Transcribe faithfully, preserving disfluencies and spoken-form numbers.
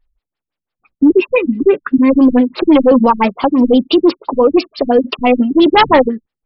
Missus Brickman wants to know why the rating score is so terribly low.